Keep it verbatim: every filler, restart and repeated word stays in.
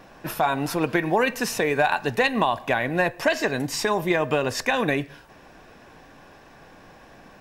Fans will have been worried to see that at the Denmark game, their president, Silvio Berlusconi,